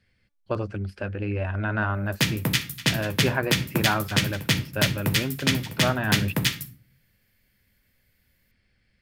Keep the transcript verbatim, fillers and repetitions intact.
الخطط المستقبلية، يعني أنا عن نفسي آآ في حاجات كتيرة عاوز أعملها في المستقبل، ويمكن من كترها أنا يعني مش